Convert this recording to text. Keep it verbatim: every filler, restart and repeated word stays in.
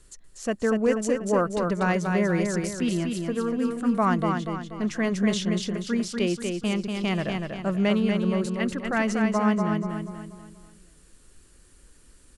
set their wits at work to devise various expedients for the relief from bondage and transmission to the Free States and to Canada of many of the most enterprising bondmen